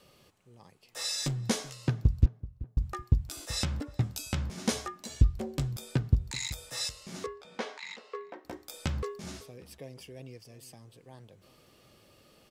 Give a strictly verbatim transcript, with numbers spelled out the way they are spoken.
like. So it's going through any of those sounds at random.